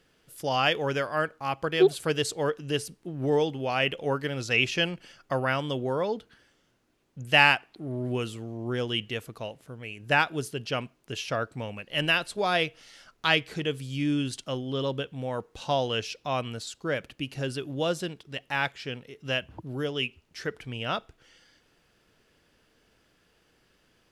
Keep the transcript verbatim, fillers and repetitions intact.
fly, or there aren't operatives for this or this worldwide organization around the world, that was really difficult for me. That was the jump the shark moment. And that's why I could have used a little bit more polish on the script, because it wasn't the action that really tripped me up.